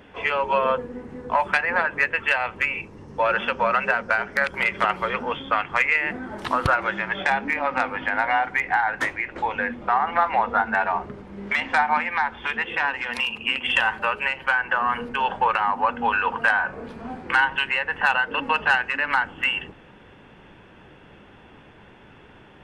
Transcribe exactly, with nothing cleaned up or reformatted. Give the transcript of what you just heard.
خیابات، آخرین وضعیت جوی بارش باران در برخی از محورهای استان‌های آذربایجان شرقی، آذربایجان غربی، اردبیل، گلستان و مازندران. محورهای مسعود شریانی، یک شهداد نهبندان، دو خرم‌آباد بلوختر. محدودیت تردد با تغییر مسیر.